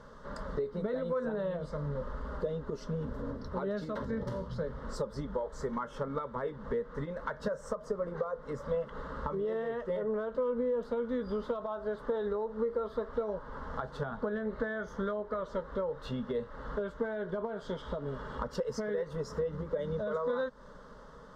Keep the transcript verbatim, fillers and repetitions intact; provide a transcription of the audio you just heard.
देखिए बिल्कुल नहीं समझो कहीं कुछ नहीं। ये सब्जी बॉक्स है, सब्जी बॉक्स है माशाल्लाह भाई बेहतरीन। अच्छा सबसे बड़ी बात इसमें हम ये इन्वर्टर भी है सर जी। दूसरा बात इस पे लॉक भी कर सकते हो। अच्छा कूलिंग टेस्ट लो कर सकते हो। ठीक है इस पे डबल सिस्टम है। अच्छा स्क्रैच भी स्क्रैच भी कहीं नहीं पड़ा हुआ।